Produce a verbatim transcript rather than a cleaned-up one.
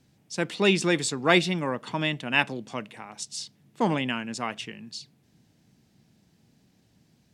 So please leave us a rating or a comment on Apple Podcasts, formerly known as iTunes.